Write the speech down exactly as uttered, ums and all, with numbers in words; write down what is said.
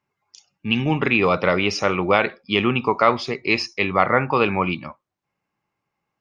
Ningún río atraviesa el lugar y el único cauce es el "Barranco del Molino".